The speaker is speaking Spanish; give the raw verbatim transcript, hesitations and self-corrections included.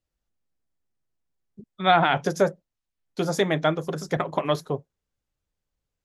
Nah, tú estás, tú estás inventando frutas que no conozco.